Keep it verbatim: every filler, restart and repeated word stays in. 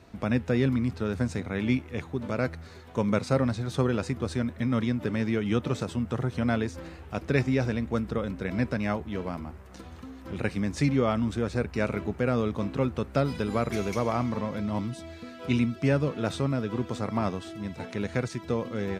Panetta y el ministro de Defensa israelí Ehud Barak conversaron ayer sobre la situación en Oriente Medio y otros asuntos regionales a tres días del encuentro entre Netanyahu y Obama. El régimen sirio anunció ayer que ha recuperado el control total del barrio de Baba Amro en Homs y limpiado la zona de grupos armados, mientras que el ejército eh,